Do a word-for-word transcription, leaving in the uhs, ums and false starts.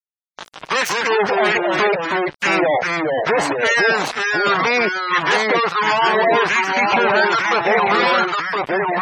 This is a big, big deal. This is, to me, this goes the wrong way. These people have